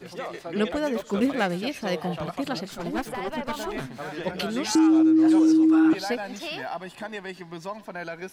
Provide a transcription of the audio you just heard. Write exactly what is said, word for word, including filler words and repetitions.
no pueda descubrir la belleza de compartir la sexualidad con otra persona. O que no sé.